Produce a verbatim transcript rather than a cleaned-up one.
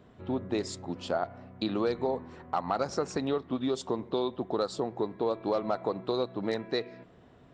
de escuchar, y luego amarás al Señor tu Dios con todo tu corazón, con toda tu alma, con toda tu mente,